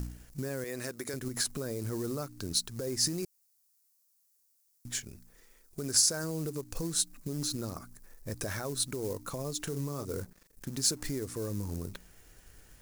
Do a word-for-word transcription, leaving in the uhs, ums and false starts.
Marian had begun to explain her reluctance to base any action when the sound of a postman's knock at the house door caused her mother to disappear for a moment.